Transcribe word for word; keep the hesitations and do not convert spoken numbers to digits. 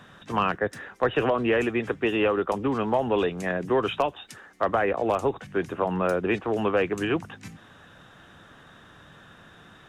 te maken. Wat je gewoon die hele winterperiode kan doen, een wandeling uh, door de stad, waarbij je alle hoogtepunten van uh, de winterwonderweken bezoekt.